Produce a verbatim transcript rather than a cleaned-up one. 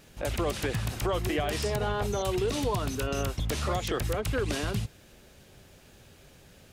That broke the broke the ice. That on the little one, the, the crusher. The crusher, man.